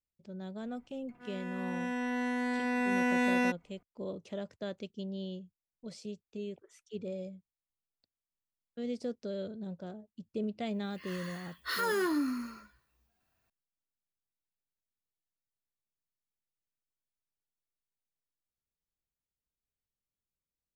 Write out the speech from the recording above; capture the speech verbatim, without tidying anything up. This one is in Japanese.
えっと、長野県警のチーフの方が結構キャラクター的に推しっていうか好きで、それでちょっとなんか行ってみたいなっていうのはあって。はあ。